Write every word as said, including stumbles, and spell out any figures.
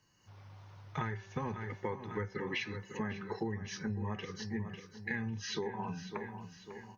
I thought about whether we should find coins and medals in it, and so on.